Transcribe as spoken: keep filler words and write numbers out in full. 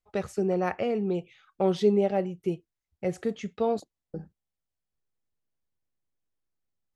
personnelle à elle, mais en généralité. Est-ce que tu penses